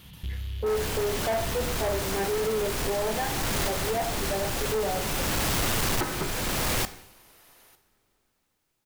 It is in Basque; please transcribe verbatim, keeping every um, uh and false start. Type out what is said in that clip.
Eusko ikaskuntzaren Maribieko ona saria irabazi du aurten.